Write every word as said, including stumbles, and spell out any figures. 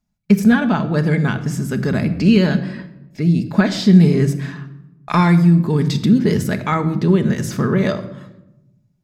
It's not about whether or not this is a good idea. The question is, are you going to do this? Like, are we doing this for real?